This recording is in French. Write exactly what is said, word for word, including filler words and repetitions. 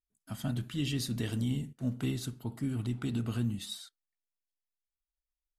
Afin de piéger ce dernier, Pompée se procure l'épée de Brennus.